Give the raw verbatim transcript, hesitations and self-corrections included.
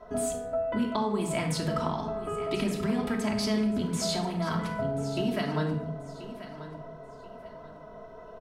We always answer the call because real protection means showing up, even when